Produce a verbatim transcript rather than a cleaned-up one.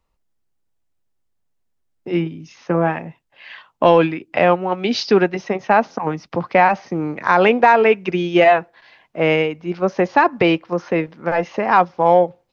Isso é. Olhe, é uma mistura de sensações, porque assim, além da alegria, é, de você saber que você vai ser avó,